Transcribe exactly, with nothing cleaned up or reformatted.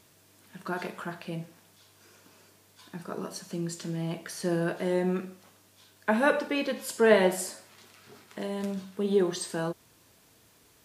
I've got to get cracking. I've got lots of things to make. So um, I hope the beaded sprays um, were useful.